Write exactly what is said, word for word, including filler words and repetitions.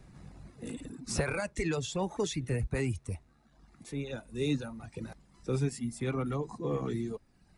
Eh, Cerraste los ojos y te despediste. Sí, de ella más que nada. Entonces si cierro el ojo y digo,